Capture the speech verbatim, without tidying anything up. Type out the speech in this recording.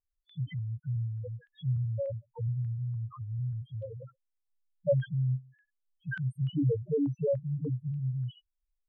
是想跟是工作可能之类的，但是就是持续的做一些工作经验历史，